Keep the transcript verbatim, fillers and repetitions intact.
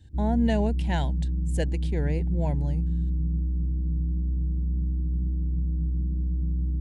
"On no account," said the curate warmly.